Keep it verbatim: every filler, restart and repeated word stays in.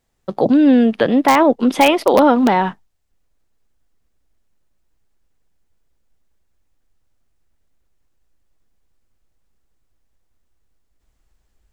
cũng tỉnh táo, cũng sáng sủa hơn bà.